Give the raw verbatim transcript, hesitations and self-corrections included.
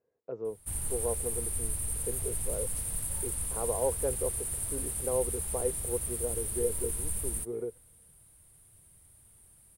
Also, worauf man so 'n bisschen getrimmt ist, weil ich habe auch ganz oft das Gefühl, ich glaube, dass Weißbrot mir grade sehr, sehr gut tun würde.